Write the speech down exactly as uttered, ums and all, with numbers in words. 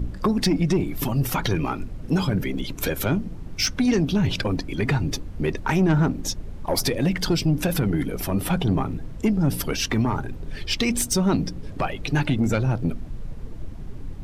Gute Idee von Fackelmann. Noch ein wenig Pfeffer? Spielend leicht und elegant. Mit einer Hand. Aus der elektrischen Pfeffermühle von Fackelmann. Immer frisch gemahlen. Stets zur Hand. Bei knackigen Salaten